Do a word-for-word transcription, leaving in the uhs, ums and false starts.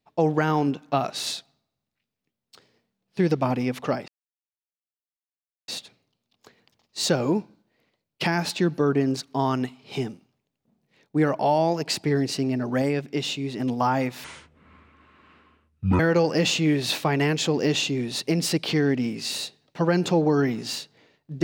around us through the body of Christ. So, cast your burdens on him. We are all experiencing an array of issues in life. Marital issues, financial issues, insecurities, parental worries,